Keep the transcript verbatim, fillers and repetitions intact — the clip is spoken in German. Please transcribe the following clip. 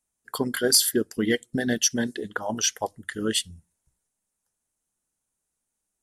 Kongress für Projektmanagement in Garmisch-Partenkirchen.